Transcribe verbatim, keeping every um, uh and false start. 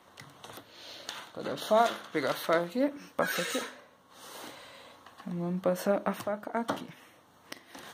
Cada faca, pegar a faca aqui, passa aqui. Então, vamos passar a faca aqui.